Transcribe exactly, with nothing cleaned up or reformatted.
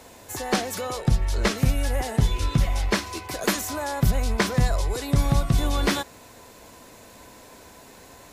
Says go believe it, because this love ain't real. What do you want to do?